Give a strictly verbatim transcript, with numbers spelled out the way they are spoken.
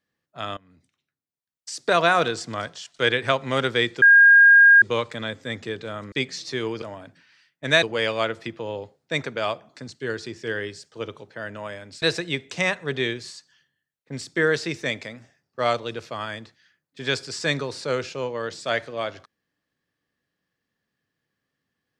um, spell out as much, but it helped motivate the book, and I think it um, speaks to so on. And that's the way a lot of people think about conspiracy theories, political paranoia, and is that you can't reduce conspiracy thinking, broadly defined, to just a single social or psychological